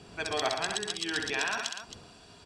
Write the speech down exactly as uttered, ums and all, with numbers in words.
about a hundred year gap